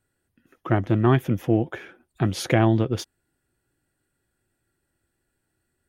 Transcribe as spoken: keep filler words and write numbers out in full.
Grabbed a knife and fork and scowled at the